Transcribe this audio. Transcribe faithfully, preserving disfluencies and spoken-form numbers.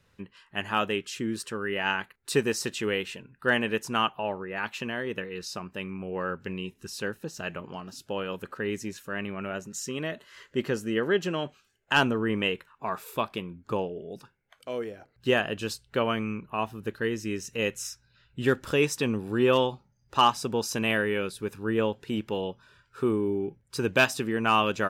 and how they choose to react to this situation. Granted, it's not all reactionary. There is something more beneath the surface. I don't want to spoil the crazies for anyone who hasn't seen it, because the original and the remake are fucking gold. Oh, yeah. Yeah, just going off of the crazies, it's you're placed in real possible scenarios with real people who, to the best of your knowledge, are